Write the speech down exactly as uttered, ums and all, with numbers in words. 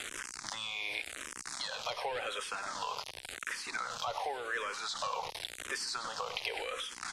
the yeah, like horror has a saddened look because you know, like horror realizes, oh, this is only going to get worse.